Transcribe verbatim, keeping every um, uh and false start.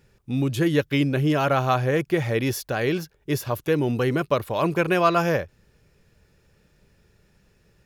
مجھے یقین نہیں آ رہا ہے کہ ہیری اسٹائلز اس ہفتے ممبئی میں پرفارم کرنے والا ہے۔